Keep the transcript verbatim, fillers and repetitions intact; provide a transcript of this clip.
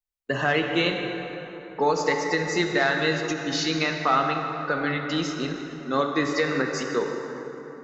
The hurricane caused extensive damage to fishing and farming communities in northeastern Mexico.